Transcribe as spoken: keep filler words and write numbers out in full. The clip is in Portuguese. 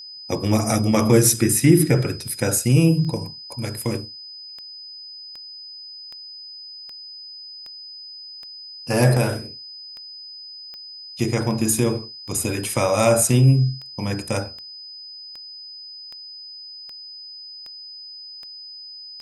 Alguma, alguma coisa específica para tu ficar assim? Como, como é que foi? É, cara, o que que aconteceu? Gostaria de falar assim, como é que tá?